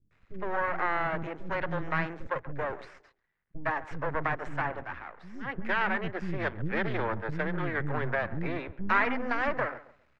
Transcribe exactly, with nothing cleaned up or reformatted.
for uh, the inflatable nine-foot ghost that's over by the side of the house. My God, I need to see a video of this. I didn't know you were going that deep. I didn't either.